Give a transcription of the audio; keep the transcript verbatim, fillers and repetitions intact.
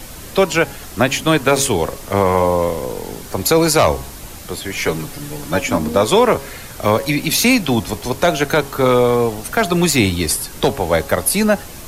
Тот же «Ночной дозор». Там целый зал посвящен «Ночному дозору». И, и все идут, вот, вот так же, как в каждом музее есть топовая картина.